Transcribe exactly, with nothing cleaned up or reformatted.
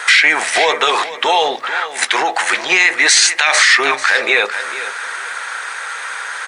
в водах дол, вдруг в небе ставшую комет.